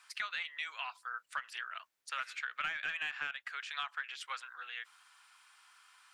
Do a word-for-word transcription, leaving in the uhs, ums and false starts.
scaled a new offer from zero. So that's true. But I, I mean, I had a coaching offer. It just wasn't really a